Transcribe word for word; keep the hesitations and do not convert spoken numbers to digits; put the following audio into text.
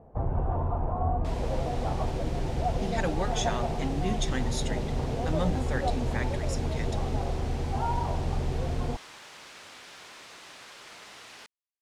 He had a workshop in New China Street, among the thirteen factories in Canton.